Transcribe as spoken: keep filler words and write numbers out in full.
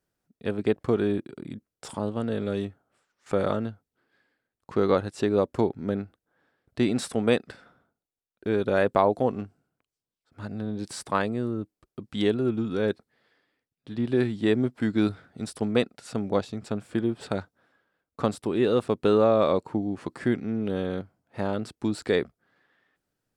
Jeg vil gætte på det i trediverne eller i fyrrerne. Kunne jeg godt have tjekket op på, men det instrument, øh, der er i baggrunden, som har en lidt strenget og bjællede lyd af et lille hjemmebygget instrument, som Washington Phillips har konstrueret for bedre at kunne forkynde øh, Herrens budskab.